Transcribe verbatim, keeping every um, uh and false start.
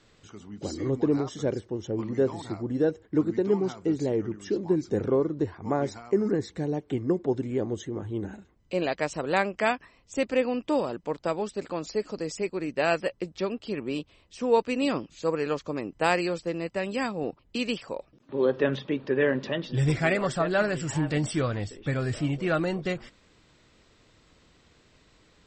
Cuando no tenemos esa responsabilidad de seguridad, lo que tenemos es la erupción del terror de Hamás en una escala que no podríamos imaginar. En la Casa Blanca se preguntó al portavoz del Consejo de Seguridad, John Kirby, su opinión sobre los comentarios de Netanyahu y dijo: les dejaremos hablar de sus intenciones, pero definitivamente